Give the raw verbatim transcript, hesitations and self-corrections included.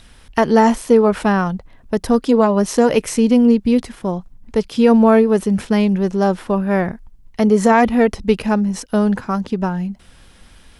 At last they were found, but Tokiwa was so exceedingly beautiful that Kiyomori was inflamed with love for her, and desired her to become his own concubine.